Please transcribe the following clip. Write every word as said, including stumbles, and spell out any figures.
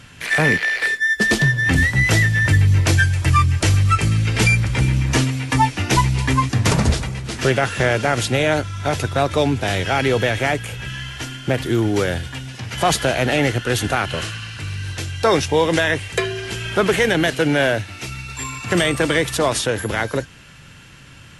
Hey. Goeiedag, uh, dames en heren. Hartelijk welkom bij Radio Bergijk. Met uw uh, vaste en enige presentator, Toon Sporenberg. We beginnen met een uh, gemeentebericht zoals uh, gebruikelijk.